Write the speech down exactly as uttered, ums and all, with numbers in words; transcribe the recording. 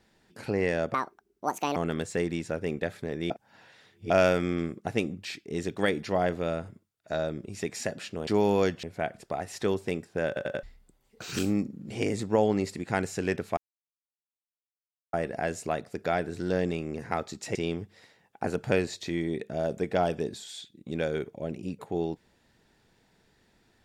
clear about what's going on. A Mercedes, I think, definitely. Um, I think is a great driver. Um, he's exceptional, George, in fact. But I still think that he, his role needs to be kind of solidified as like the guy that's learning how to take team, as opposed to uh, the guy that's, you know, on equal